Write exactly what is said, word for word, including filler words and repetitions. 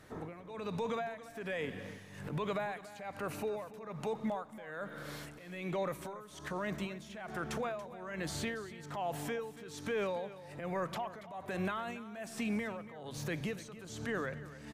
We're going to go to the book of Acts today. The book of Acts, chapter four. Put a bookmark there, and then go to First Corinthians chapter twelve. We're in a series called Fill to Spill, and we're talking about the nine messy miracles, the gifts of the Spirit.